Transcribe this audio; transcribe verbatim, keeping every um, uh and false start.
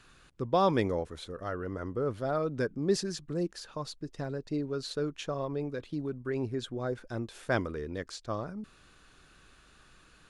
The bombing officer, I remember, vowed that Missus Blake's hospitality was so charming that he would bring his wife and family next time.